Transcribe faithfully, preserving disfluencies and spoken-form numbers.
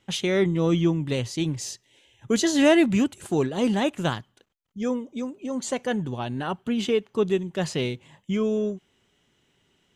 share nyo yung blessings. Which is very beautiful. I like that. Yung, yung, yung second one, na-appreciate ko din kasi yung